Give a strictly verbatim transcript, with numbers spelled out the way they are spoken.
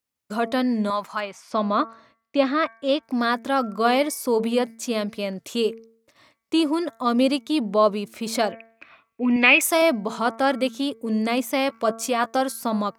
विघटन नभएसम्म, त्यहाँ एक मात्र गैर सोभियत च्याम्पियन थिए, ती हुन् अमेरिकी बबी फिसर, उन्नाइस सय बहत्तरदेखि उन्नाइस सय पच्यात्तरसम्म।